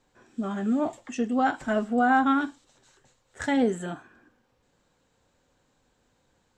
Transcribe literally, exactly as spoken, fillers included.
Normalement, je dois avoir treize.